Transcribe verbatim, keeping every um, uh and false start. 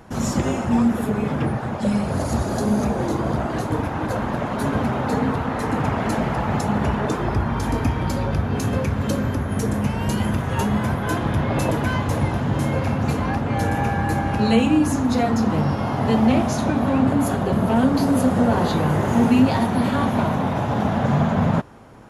Ladies and gentlemen, the next performance of the Fountains of Bellagio will be at the half hour.